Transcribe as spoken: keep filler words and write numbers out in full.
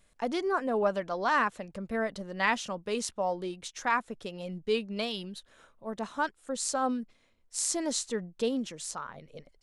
I did not know whether to laugh and compare it to the National Baseball League's trafficking in big names, or to hunt for some sinister danger sign in it.